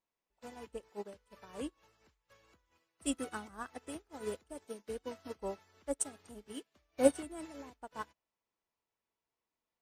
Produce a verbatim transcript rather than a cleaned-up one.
ခွဲလိုက်တဲ့ကိုပဲဖြစ်ပါတယ်။စီတူအောင်ဟာအသင်းတော်ရဲ့ဖြတ်တင်ပေးဖို့မှုကိုလက်ချက်ထည့်ပြီးဒေချီနဲ့လှလှပပ